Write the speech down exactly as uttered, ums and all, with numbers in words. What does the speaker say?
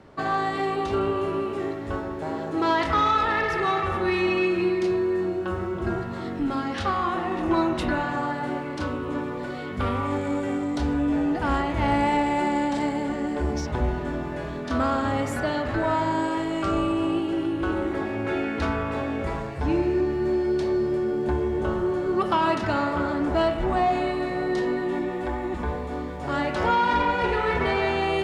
My arms won't free you, my heart won't try, and I ask myself why. You are gone, but where? I call your name.